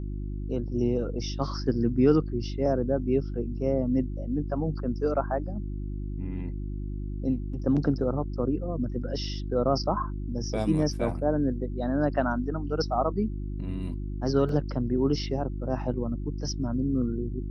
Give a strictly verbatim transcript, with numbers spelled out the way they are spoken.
اللي الشخص اللي بيلقي الشعر ده بيفرق جامد، لان انت ممكن تقرا حاجه، امم انت ممكن تقراها بطريقه ما تبقاش تقراها صح، بس في فاهمك، ناس لو فاهم. فعلا اللي يعني انا كان عندنا مدرس عربي، امم عايز اقول لك كان بيقول الشعر بطريقه حلوه، انا كنت اسمع منه